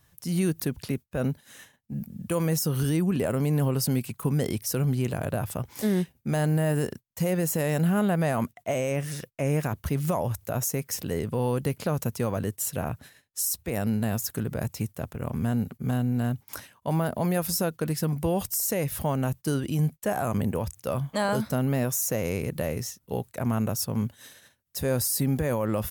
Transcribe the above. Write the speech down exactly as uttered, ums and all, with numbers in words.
YouTube-klippen, de är så roliga, de innehåller så mycket komik så de gillar jag därför. Mm. Men eh, tv-serien handlar mer om er, era privata sexliv och det är klart att jag var lite sådär spänd när jag skulle börja titta på dem. Men, men eh, om, man, om jag försöker liksom bortse från att du inte är min dotter ja. utan mer se dig och Amanda som två symboler